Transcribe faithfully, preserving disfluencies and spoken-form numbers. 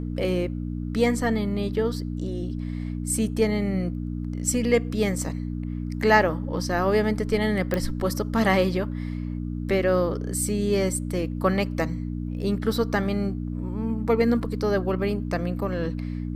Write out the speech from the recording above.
eh, piensan en ellos y sí tienen, sí le piensan. Claro, o sea, obviamente tienen el presupuesto para ello, pero sí este, conectan. Incluso también, volviendo un poquito de Wolverine, también con el